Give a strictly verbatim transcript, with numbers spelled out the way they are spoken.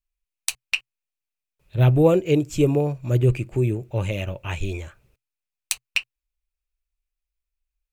Rabuon en chiemo ma Jo-Kikuyu ohero ahinya.